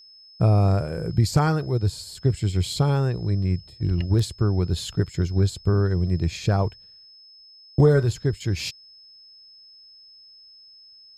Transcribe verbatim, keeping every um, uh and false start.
uh, be silent where the scriptures are silent. We need to whisper where the scriptures whisper, and we need to shout where the scriptures shout.